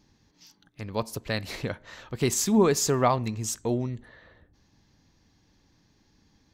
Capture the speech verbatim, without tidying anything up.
And what's the plan here? Okay, Suho is surrounding his own